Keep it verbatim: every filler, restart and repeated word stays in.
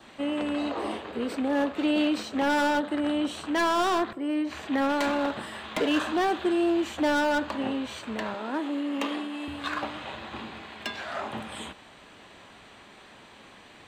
कृष्ण कृष्ण कृष्ण कृष्ण कृष्ण कृष्ण कृष्ण है।